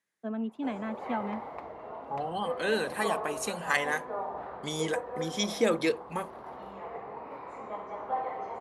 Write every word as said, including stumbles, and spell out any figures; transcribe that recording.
เออมันมีที่ไหนน่าเที่ยวไหมอ๋อเออถ้าอยากไปเซี่ยงไฮ้นะมีละมีที่เที่ยวเยอะมาก